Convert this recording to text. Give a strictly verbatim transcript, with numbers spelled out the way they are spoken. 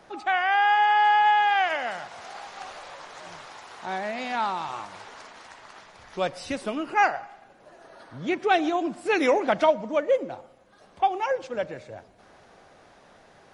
钱儿。哎呀，说起孙孩一转悠子溜可找不着人呢，跑哪儿去了这是？